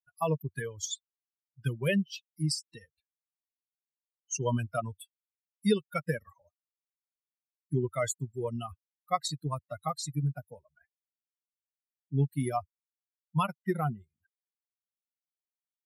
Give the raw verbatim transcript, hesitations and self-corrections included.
alkuteos The Wench is Dead. Suomentanut Ilkka Terho. Julkaistu vuonna kaksituhattakaksikymmentäkolme. Lukija Martti Ranin.